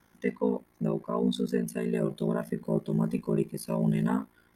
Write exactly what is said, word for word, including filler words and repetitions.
Egiteko daukagun zuzentzaile ortografiko automatikorik ezagunena